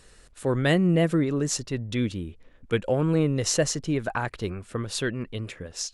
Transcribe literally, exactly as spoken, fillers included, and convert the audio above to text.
For men never elicited duty, but only necessity of acting from a certain interest.